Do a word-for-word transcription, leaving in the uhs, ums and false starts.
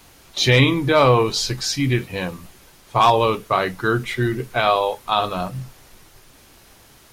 Jane Doe succeeded him, followed by Gertrude L. Annan.